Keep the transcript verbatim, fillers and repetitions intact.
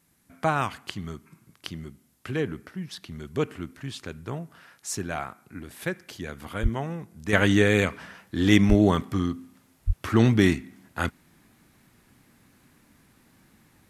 part qui me, qui me plaît le plus, qui me botte le plus là-dedans, c'est la, le fait qu'il y a vraiment, derrière les mots un peu plombés, un